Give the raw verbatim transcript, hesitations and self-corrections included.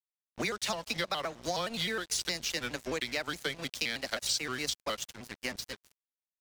We are talking about a one-year extension and avoiding everything we can to have serious questions against it.